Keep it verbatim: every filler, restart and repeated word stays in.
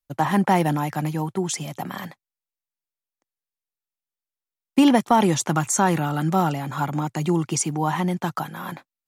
jota hän päivän aikana joutuu sietämään. Pilvet varjostavat sairaalan vaaleanharmaata julkisivua hänen takanaan.